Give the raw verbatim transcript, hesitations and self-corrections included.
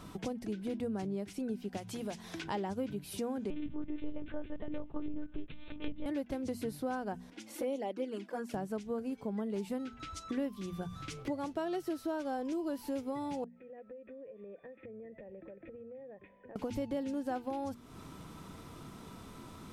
contribuer de manière significative à la réduction des niveaux de délinquance dans nos communautés. Et bien, le thème de ce soir, c'est la délinquance à Zabori, comment les jeunes le vivent. Pour en parler ce soir, nous recevons Sila Beidou, elle est enseignante à l'école primaire. À côté d'elle, nous avons